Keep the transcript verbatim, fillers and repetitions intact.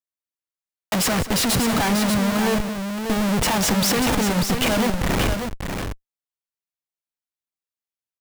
Altså, jeg synes nogle gange, at noget, vi tager som selvfølelse, så kan det